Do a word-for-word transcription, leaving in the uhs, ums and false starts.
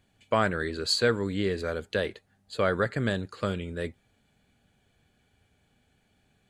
binaries are several years out of date, so I recommend cloning their